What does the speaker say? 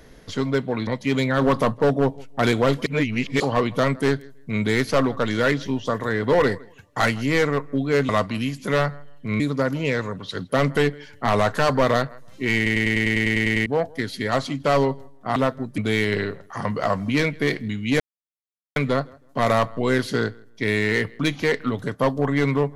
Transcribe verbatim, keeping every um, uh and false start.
de policía, no tienen agua tampoco, al igual que los habitantes de esa localidad y sus alrededores. Ayer, la ministra Daniel, representante a la Cámara, eh, que se ha citado a la de ambiente, vivienda, para pues eh, que explique lo que está ocurriendo